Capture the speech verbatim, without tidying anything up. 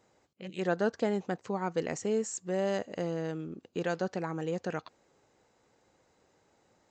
الإيرادات كانت مدفوعة بالأساس بإيرادات العمليات الرقمية.